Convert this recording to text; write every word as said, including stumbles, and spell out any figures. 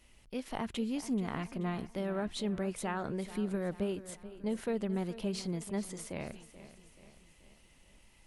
If after using the aconite the eruption breaks out and the fever abates, no further medication is necessary.